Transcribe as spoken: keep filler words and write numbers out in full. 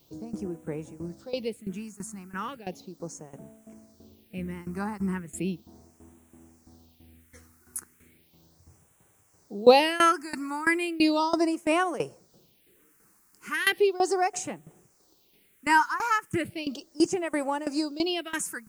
Thank you, we praise you. We pray this in Jesus' name, and all God's people said, amen. Go ahead and have a seat. Well, good morning, New Albany family. Happy resurrection. Now, I have to thank each and every one of you. Many of us forget